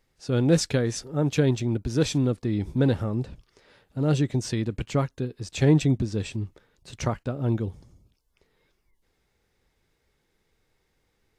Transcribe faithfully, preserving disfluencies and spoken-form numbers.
So in this case, I'm changing the position of the minute hand, and as you can see, the protractor is changing position to track that angle.